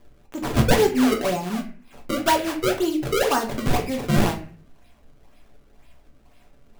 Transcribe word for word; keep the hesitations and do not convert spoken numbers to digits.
The point of view, Anne, is that you're really too much about yourself.